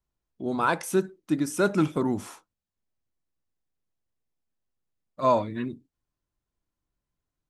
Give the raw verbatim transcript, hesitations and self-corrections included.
ومعاك ست جسات للحروف. اه يعني